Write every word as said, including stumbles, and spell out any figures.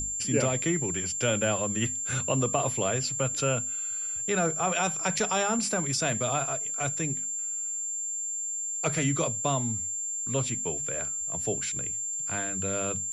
the entire yeah. keyboard is turned out on the on the butterflies. But uh, you know, I, I I understand what you're saying, but I I, I think okay, you've got a bum Logic board there, unfortunately, and uh,